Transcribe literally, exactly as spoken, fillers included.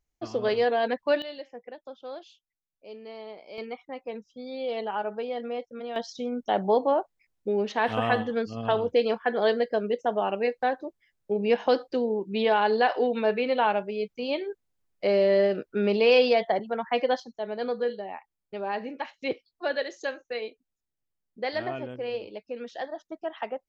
اه. صغيرة. أنا كل اللي فاكراه طشاش إن إن إحنا كان في العربية المية تمانية وعشرين بتاع بابا، ومش عارفة حد اه. من صحابه اه. تاني وحد من قرايبنا كان بيطلع بالعربية بتاعته، وبيحطوا بيعلقوا ما بين العربيتين آه، ملاية تقريبا أو حاجة كده عشان تعمل لنا ضلة، يعني نبقى قاعدين تحت بدل الشمسية. ده اللي أنا اه. لا. فاكراه، لكن مش قادرة أفتكر حاجات